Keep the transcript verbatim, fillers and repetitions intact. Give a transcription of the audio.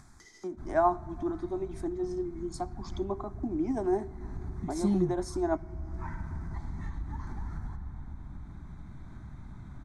É uma cultura totalmente diferente, às vezes a gente se acostuma com a comida, né? Mas Sim. a comida era assim, era